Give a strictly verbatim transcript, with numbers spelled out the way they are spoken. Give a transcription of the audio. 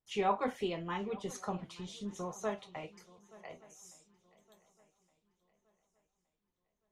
Geography and languages competitions also take place.